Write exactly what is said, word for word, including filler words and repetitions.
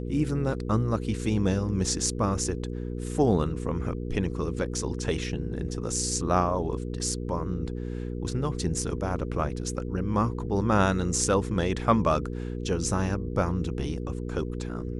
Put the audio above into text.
even that unlucky female, Missus Sparsit, fallen from her pinnacle of exaltation into the slough of despond, was not in so bad a plight as that remarkable man and self-made humbug, Josiah Bounderby of Coketown.